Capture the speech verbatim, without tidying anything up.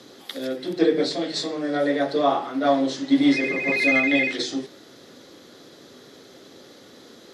eh, tutte le persone che sono nell'allegato A andavano suddivise proporzionalmente su